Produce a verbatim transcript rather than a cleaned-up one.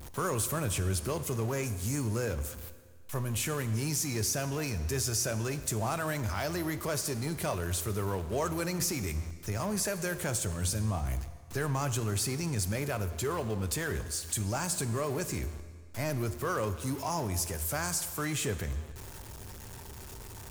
Burroughs Furniture is built for the way you live. From ensuring easy assembly and disassembly to honoring highly requested new colors for their award-winning seating, they always have their customers in mind. Their modular seating is made out of durable materials to last and grow with you. And with Burrow, you always get fast, free shipping.